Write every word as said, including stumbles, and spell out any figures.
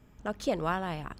แล้วเขียนว่าอะไรอ่ะ